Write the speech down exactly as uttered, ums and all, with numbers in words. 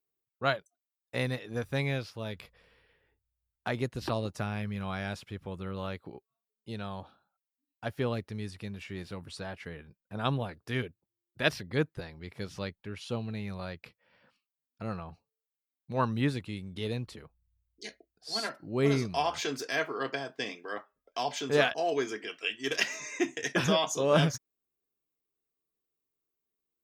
Right. And it, the thing is, like, I get this all the time. You know, I ask people, they're like, you know, I feel like the music industry is oversaturated. And I'm like, dude, that's a good thing because, like, there's so many, like, I don't know, more music you can get into. Yeah. When, are, when is options ever a bad thing, bro? Options yeah. are always a good thing. You know? It's awesome. Well,